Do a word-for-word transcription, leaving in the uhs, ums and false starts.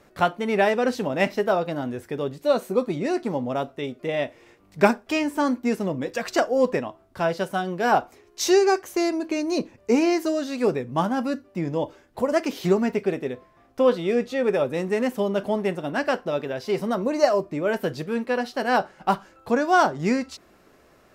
勝手にライバル視もね、してたわけなんですけど、実はすごく勇気ももらっていて、学研さんっていうそのめちゃくちゃ大手の会社さんが、中学生向けに映像授業で学ぶっていうのをこれだけ広めてくれてる。当時 YouTube では全然ね、そんなコンテンツがなかったわけだし、そんな無理だよって言われてた自分からしたら、あ、これは YouTube